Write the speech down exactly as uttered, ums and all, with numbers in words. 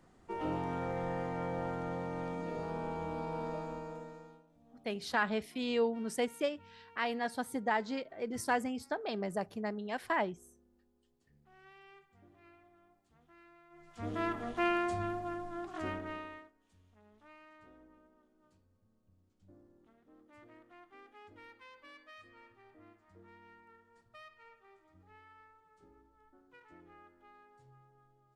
Tem chá refil. Não sei se aí na sua cidade eles fazem isso também, mas aqui na minha faz.